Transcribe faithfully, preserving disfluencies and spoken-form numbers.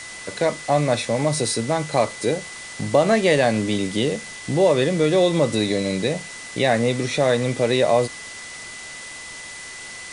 Anlaşma masasından kalktı. Bana gelen bilgi bu haberin böyle olmadığı yönünde. Yani Ebru Şahin'in parayı az